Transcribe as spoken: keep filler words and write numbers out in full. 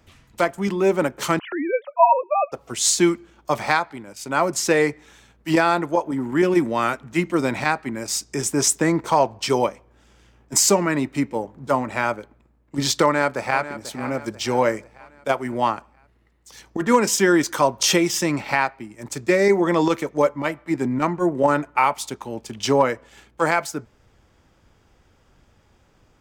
In fact, we live in a country that's all about the pursuit of happiness. And I would say beyond what we really want, deeper than happiness, is this thing called joy. And so many people don't have it. We just don't have the happiness. We don't have the joy that we want. We're doing a series called Chasing Happy, and today we're going to look at what might be the number one obstacle to joy, perhaps the